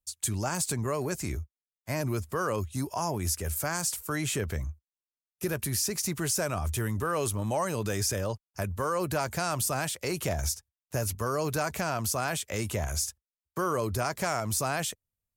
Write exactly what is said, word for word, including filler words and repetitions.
to last and grow with you. And with Burrow, you always get fast, free shipping. Get up to sixty percent off during Burrow's Memorial Day sale at burrow.com slash ACAST. That's burrow.com slash ACAST. burrow.com slash